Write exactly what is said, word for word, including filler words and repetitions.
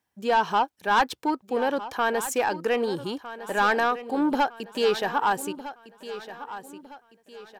द्याः राजपूत पुनरुत्थानस्य अग्रणीः राणा कुम्भ इत्येषः आसीत्।